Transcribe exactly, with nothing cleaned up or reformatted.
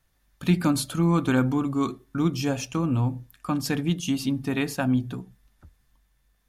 Pri konstruo de la burgo Luĝa ŝtono konserviĝis interesa mito.